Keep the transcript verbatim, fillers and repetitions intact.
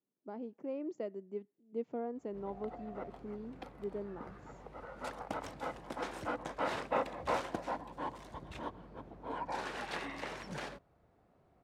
but he claims that the di difference and novelty rightfully didn't last.